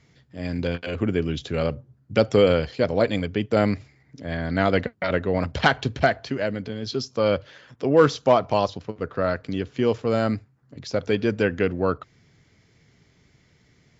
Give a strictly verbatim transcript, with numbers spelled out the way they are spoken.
And uh, who did they lose to? I bet the yeah the Lightning. They beat them, and now they got to go on a back-to-back to Edmonton. It's just the the worst spot possible for the Kraken. You feel for them, except they did their good work